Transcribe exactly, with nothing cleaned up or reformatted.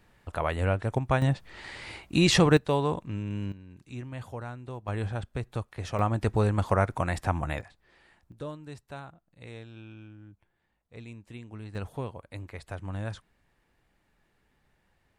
al caballero al que acompañas, y sobre todo mmm, ir mejorando varios aspectos que solamente puedes mejorar con estas monedas. ¿Dónde está el, el intríngulis del juego? En que estas monedas